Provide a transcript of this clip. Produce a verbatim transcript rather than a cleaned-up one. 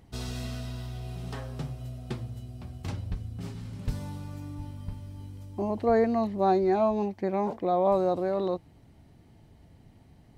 Nosotros ahí nos bañábamos, nos tirábamos clavados de arriba los